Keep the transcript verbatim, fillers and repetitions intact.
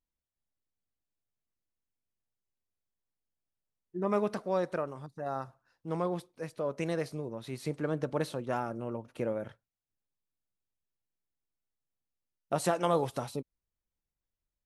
No me gusta Juego de Tronos, o sea, no me gusta esto, tiene desnudos y simplemente por eso ya no lo quiero ver. O sea, no me gusta. Sí.